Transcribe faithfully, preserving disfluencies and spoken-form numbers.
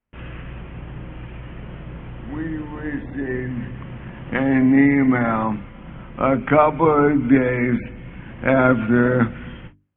We received an email a couple of days after